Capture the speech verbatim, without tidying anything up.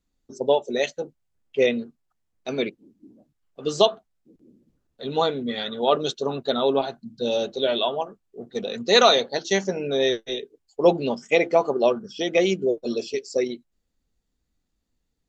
الفضاء في الاخر كان امريكا بالظبط. المهم يعني وارمسترونج كان اول واحد طلع القمر وكده. انت ايه رايك؟ هل شايف ان خروجنا خارج كوكب الارض شيء جيد ولا شيء سيء؟